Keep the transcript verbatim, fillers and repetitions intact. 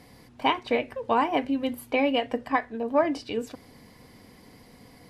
Patrick, why have you been staring at the carton of orange juice?